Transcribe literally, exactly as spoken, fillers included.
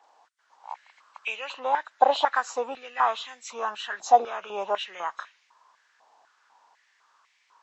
Erosleak presaka zebilela esan zion saltzaileari erosleak.